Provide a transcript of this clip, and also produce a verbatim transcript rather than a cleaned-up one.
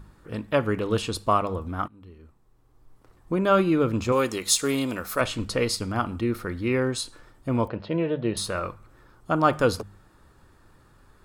and every delicious bottle of Mountain Dew. We know you have enjoyed the extreme and refreshing taste of Mountain Dew for years, and will continue to do so, unlike those